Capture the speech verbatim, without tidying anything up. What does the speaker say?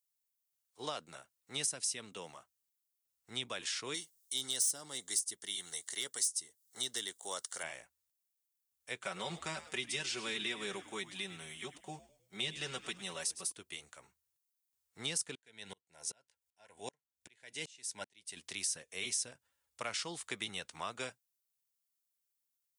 Ладно, не совсем дома. Небольшой и не самой гостеприимной крепости, недалеко от края. Экономка, придерживая левой рукой длинную юбку, медленно поднялась по ступенькам. Несколько минут назад Арвор, приходящий смотритель Триса Эйса, прошел в кабинет мага